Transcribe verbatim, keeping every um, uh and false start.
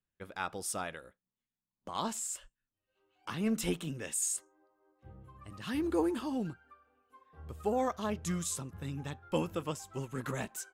of apple cider. Boss, I am taking this, and I am going home before I do something that both of us will regret.